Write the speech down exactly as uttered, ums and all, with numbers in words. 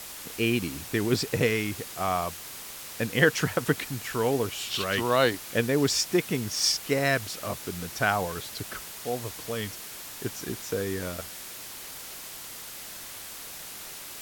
eighty, there was a uh, an air traffic controller strike, strike, and they were sticking scabs up in the towers to call the planes. It's it's a uh,